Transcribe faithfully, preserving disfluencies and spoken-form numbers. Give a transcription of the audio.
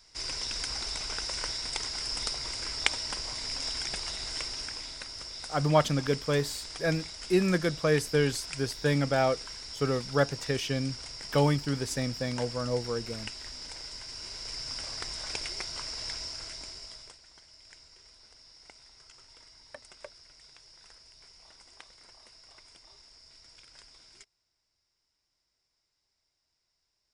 I've been watching The Good Place, and in The Good Place, there's this thing about sort of repetition, going through the same thing over and over again.